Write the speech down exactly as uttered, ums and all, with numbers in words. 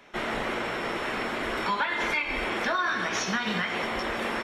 ごばん線ドアが閉まります。